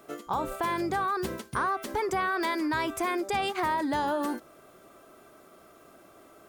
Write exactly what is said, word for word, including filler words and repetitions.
Off and on, up and down, and night and day, hello.